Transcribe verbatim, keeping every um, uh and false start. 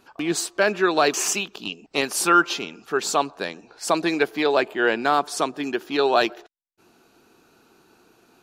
You spend your life seeking and searching for something, something to feel like you're enough, something to feel like